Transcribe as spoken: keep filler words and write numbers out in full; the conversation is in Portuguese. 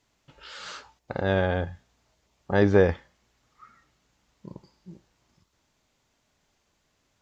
É, mas é.